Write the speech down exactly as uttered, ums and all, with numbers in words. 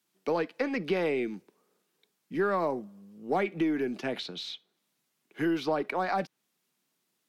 But, like, in the game, you're a white dude in Texas who's, like, like I